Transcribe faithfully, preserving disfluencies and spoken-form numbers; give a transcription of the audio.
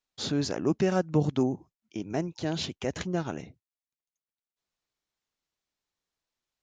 danseuse à l'Opéra de Bordeaux et mannequin chez Catherine Harley.